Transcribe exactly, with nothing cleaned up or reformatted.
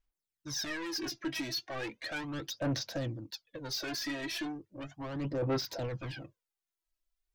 The series is produced by KoMut Entertainment in association with Warner Brothers Television.